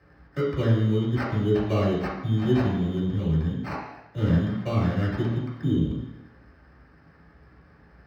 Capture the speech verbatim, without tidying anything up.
The plane was distinguished by its listening intelligence and fine artistic skills.